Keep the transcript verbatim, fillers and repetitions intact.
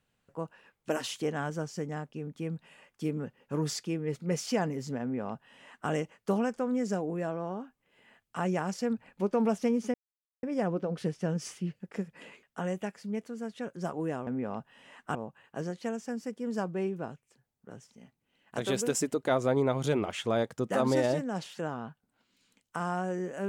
jako praštěná zase nějakým tím, tím ruským mesianismem, jo. Ale tohle to mě zaujalo a já jsem potom vlastně nic nevěděla o tom křesťanství, ale tak mě to začalo, zaujalo, jo. A, a začala jsem se tím zabývat vlastně. A Takže jste by... si to kázání nahoře našla, jak to tam, tam je? Tam jsem si našla. A